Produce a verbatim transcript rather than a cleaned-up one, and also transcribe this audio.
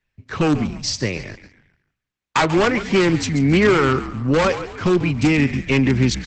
Kobe stan. I wanted him to mirror what Kobe did at the end of his